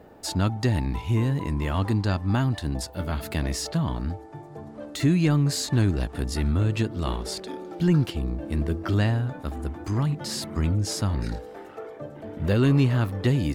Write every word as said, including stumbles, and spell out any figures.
Snug den here in the Arghandab mountains of Afghanistan, two young snow leopards emerge at last, blinking in the glare of the bright spring sun. They'll only have days